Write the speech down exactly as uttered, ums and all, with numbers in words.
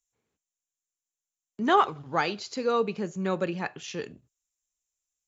not right to go because nobody ha- should